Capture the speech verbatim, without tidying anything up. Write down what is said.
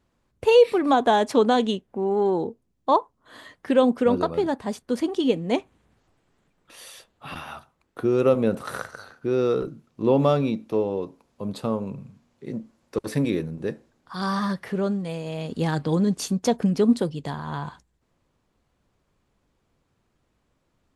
테이블마다 전화기 있고, 어? 그럼 그런 맞아, 맞아. 카페가 다시 또 생기겠네? 아, 그러면 하, 그 로망이 또 엄청 인- 또 생기겠는데? 아, 그렇네. 야, 너는 진짜 긍정적이다.